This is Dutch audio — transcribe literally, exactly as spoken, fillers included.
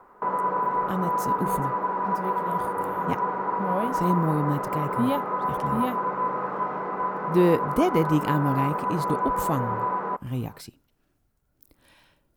aan het uh, oefenen. Ontwikkelen. Ja. Mooi. Het is heel mooi om naar te kijken. Ja. Dat is echt leuk. Ja. De derde die ik aan wil reiken is de opvangreactie.